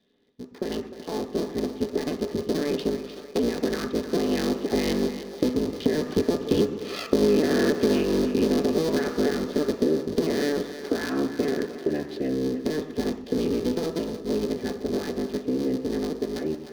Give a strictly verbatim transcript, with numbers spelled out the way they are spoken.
putting all those kind of people into consideration. You know, we're not just going out and taking care of people's needs. We are doing, you know, the whole wraparound services, their crowd, their connection, their kind of community building. We even have some live entertainment and an open mic.